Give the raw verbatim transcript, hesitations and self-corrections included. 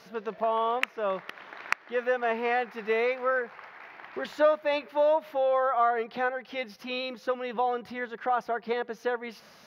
with the palms, so give them a hand today. We're we're so thankful for our Encounter Kids team, so many volunteers across our campus every